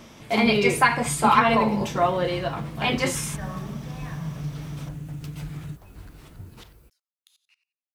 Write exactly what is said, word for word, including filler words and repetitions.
and, and it just like a cycle. You can't even control it either. Like and just.